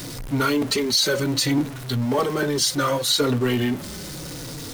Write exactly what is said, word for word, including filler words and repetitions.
nineteen seventeen, the monument is now celebrating